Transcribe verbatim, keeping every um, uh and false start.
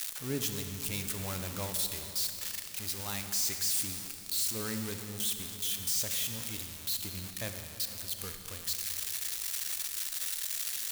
Originally he came from one of the Gulf states. His lank six feet, slurring rhythm of speech and sectional idioms giving evidence of his birthplace.